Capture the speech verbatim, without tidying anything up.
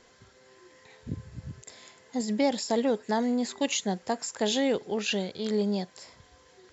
сбер салют нам не скучно так скажи уже или нет